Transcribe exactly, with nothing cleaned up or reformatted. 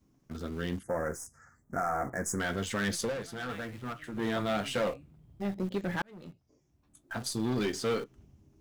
Amazon rainforest. Um, and Samantha's joining us today. Samantha, thank you so much for being on the show. Yeah, thank you for having me. Absolutely. So